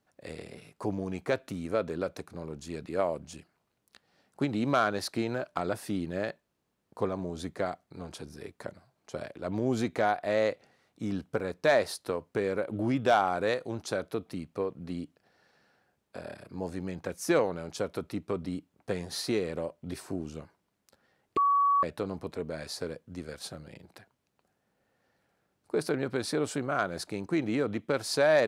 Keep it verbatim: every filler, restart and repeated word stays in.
eh, comunicativa della tecnologia di oggi. Quindi i Maneskin alla fine con la musica non ci azzeccano, cioè la musica è il pretesto per guidare un certo tipo di eh, movimentazione, un certo tipo di pensiero diffuso. E non potrebbe essere diversamente. Questo è il mio pensiero sui Maneskin, quindi io di per sé